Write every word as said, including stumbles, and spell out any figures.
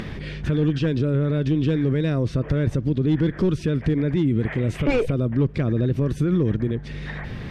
stanno raggiungendo, raggiungendo Penaos attraverso appunto dei percorsi alternativi, perché la strada sì. è stata bloccata dalle forze dell'ordine.